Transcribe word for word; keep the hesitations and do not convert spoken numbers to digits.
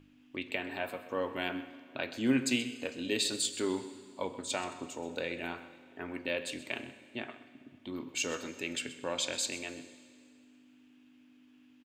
We can have a program like Unity that listens to open sound control data, and with that you can yeah, do certain things with processing and